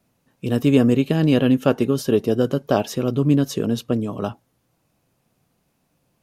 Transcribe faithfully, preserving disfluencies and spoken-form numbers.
I nativi americani erano infatti costretti ad adattarsi alla dominazione spagnola.